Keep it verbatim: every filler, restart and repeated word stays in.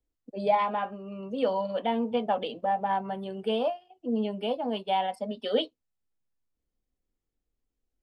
Người già mà ví dụ đang trên tàu điện và bà mà nhường ghế nhường ghế cho người già là sẽ bị chửi.